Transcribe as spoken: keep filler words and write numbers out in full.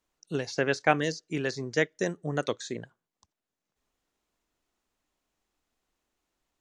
Les seves cames i les injecten una toxina.